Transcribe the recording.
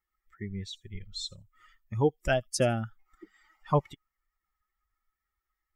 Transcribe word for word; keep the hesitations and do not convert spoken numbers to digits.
previous videos. So I hope that uh, helped you.